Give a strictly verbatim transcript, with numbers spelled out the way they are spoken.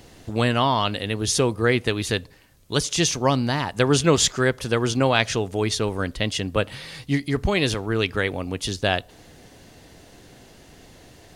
went on, and it was so great that we said, let's just run that. There was no script. There was no actual voiceover intention. But your, your point is a really great one, which is that